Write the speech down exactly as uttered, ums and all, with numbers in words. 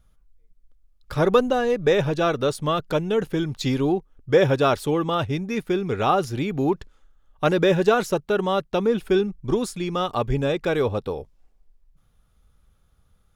ખરબંદાએ બે હજાર દસમાં કન્નડ ફિલ્મ ચિરુ, બે હજાર સોળમાં હિન્દી ફિલ્મ રાઝ રીબૂટ અને બે હજાર સત્તરમાં તમિલ ફિલ્મ બ્રુસ લીમાં અભિનય કર્યો હતો.